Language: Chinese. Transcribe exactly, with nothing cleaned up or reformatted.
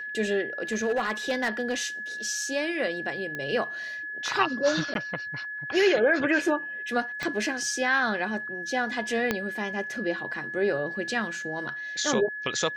就是就说哇天哪，跟个仙人一般，也没有。唱功，因为有的人不是说什么他不上相，然后你这样他真人你会发现他特别好看，不是有人会这样说嘛？说说